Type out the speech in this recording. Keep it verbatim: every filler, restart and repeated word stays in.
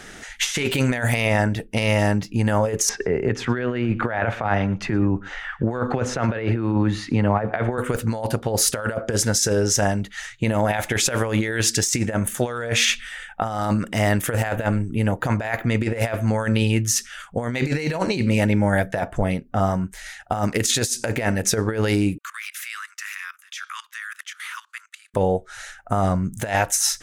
shaking their hand. And, you know, it's, it's really gratifying to work with somebody who's, you know, I've, I've worked with multiple startup businesses, and, you know, after several years to see them flourish, um, and for have them, you know, come back, maybe they have more needs, or maybe they don't need me anymore at that point. Um, um, it's just, again, it's a really great feeling to have that you're out there, that you're helping people. Um, that's,